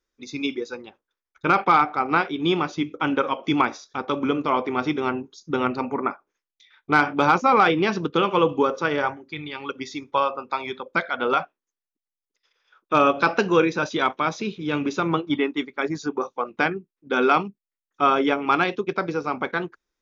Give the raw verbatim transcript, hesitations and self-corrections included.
di sini biasanya. Kenapa? Karena ini masih under optimize atau belum teroptimasi dengan dengan sempurna. Nah, bahasa lainnya sebetulnya kalau buat saya mungkin yang lebih simpel tentang YouTube Tag adalah uh, kategorisasi apa sih yang bisa mengidentifikasi sebuah konten dalam uh, yang mana itu kita bisa sampaikan